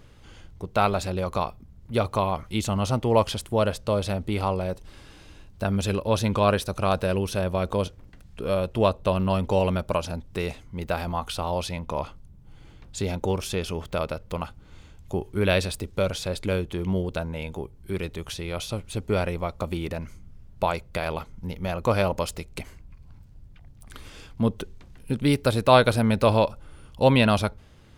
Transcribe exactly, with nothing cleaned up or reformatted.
kuin tällaisella, joka jakaa ison osan tuloksesta vuodesta toiseen pihalle, että tämmöisillä osinkoaristokraateilla usein vaikka tuotto on noin kolme prosenttia, mitä he maksaa osinkoa siihen kurssiin suhteutettuna, kun yleisesti pörsseistä löytyy muuten niin kuin yrityksiä, jossa se pyörii vaikka viiden paikkeilla niin melko helpostikin. Mutta nyt viittasit aikaisemmin tuohon omien osa,